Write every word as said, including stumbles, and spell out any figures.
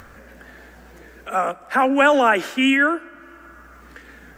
Uh, how well I hear,